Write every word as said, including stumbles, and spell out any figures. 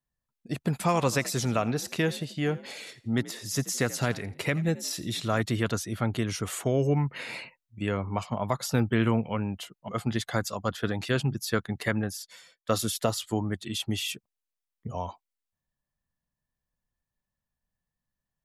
Ich bin Pfarrer der Sächsischen Landeskirche hier mit Sitz derzeit in Chemnitz. Ich leite hier das Evangelische Forum. Wir machen Erwachsenenbildung und Öffentlichkeitsarbeit für den Kirchenbezirk in Chemnitz. Das ist das, womit ich mich, ja,